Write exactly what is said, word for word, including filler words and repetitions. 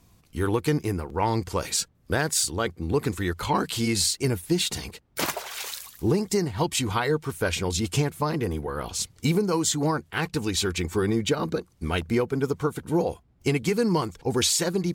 you're looking in the wrong place. That's like looking for your car keys in a fish tank. LinkedIn helps you hire professionals you can't find anywhere else, even those who aren't actively searching for a new job but might be open to the perfect role. In a given month, over seventy